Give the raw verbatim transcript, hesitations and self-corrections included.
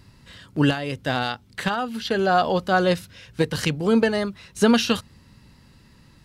אולי את הקו של האות א' ואת החיבורים ביניהם, זה מה ש...